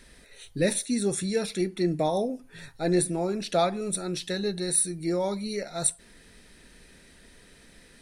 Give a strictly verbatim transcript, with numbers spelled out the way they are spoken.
Lewski Sofia strebt den Bau eines neuen Stadions anstelle des Georgi Asparuhov-Stadions an.